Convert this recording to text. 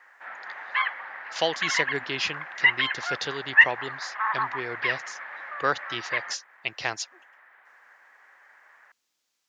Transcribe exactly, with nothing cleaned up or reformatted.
Faulty segregation can lead to fertility problems, embryo deaths, birth defects, and cancer.